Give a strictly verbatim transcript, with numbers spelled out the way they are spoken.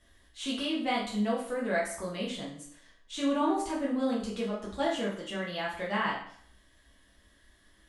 She gave vent to no further exclamations. She would almost have been willing to give up the pleasure of the journey after that.